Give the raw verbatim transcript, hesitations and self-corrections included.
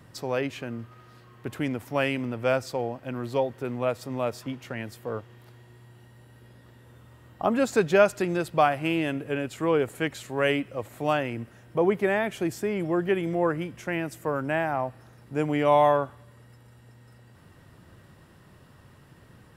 Insulation between the flame and the vessel and result in less and less heat transfer. I'm just adjusting this by hand, and it's really a fixed rate of flame, but we can actually see we're getting more heat transfer now than we are